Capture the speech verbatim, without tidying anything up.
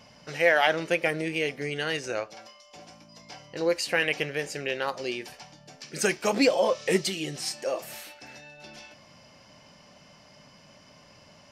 And hair. I don't think I knew he had green eyes, though. And Wick's trying to convince him to not leave. He's like, go be all edgy and stuff.